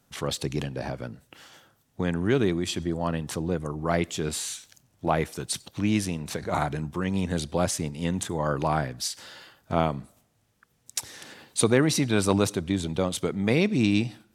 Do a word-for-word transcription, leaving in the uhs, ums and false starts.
for us to get into heaven, when really we should be wanting to live a righteous life that's pleasing to God and bringing his blessing into our lives. Um, so they received it as a list of do's and don'ts, but maybe